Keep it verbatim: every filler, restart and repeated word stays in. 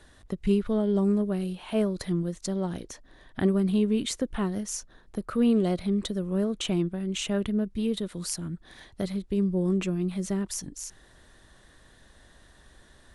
The people along the way hailed him with delight, and when he reached the palace, the queen led him to the royal chamber and showed him a beautiful son that had been born during his absence.